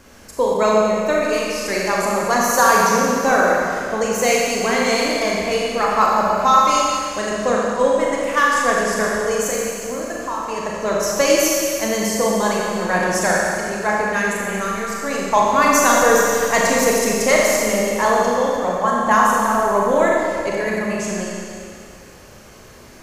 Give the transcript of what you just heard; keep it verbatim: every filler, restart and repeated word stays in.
School broke near thirty-eighth street. That was on the west side, June third. Police say he went in and paid for a hot cup of coffee. When the clerk opened the cash register, police say he threw the coffee at the clerk's face and then stole money from the register. If you recognize the man on your screen, call Crime Stoppers at two six two tips to make you eligible for a one thousand dollar reward if your information leaks.